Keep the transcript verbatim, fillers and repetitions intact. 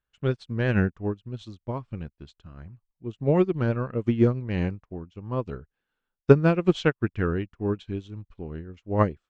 Smith's manner towards Missus Boffin at this time was more the manner of a young man towards a mother than that of a secretary towards his employer's wife.